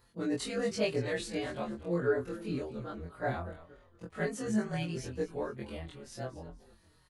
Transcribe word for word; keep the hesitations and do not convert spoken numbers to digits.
When the two had taken their stand on the border of the field among the crowd, the princes and ladies of the court began to assemble.